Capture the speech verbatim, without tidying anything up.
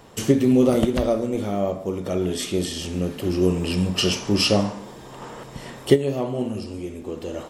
Στο σπίτι μου όταν γίναγα δεν είχα πολύ καλές σχέσεις με τους γονείς μου, ξεσπούσα και νιώθα μόνος μου γενικότερα.